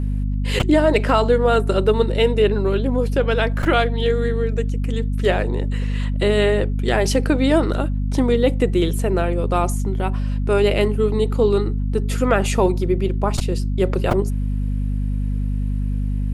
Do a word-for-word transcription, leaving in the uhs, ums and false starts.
Yani kaldırmazdı. Adamın en derin rolü muhtemelen Cry Me a River'daki klip yani. Ee, yani şaka bir yana, Timberlake de değil senaryoda aslında. Böyle Andrew Niccol'un The Truman Show gibi bir baş yapı. Yalnız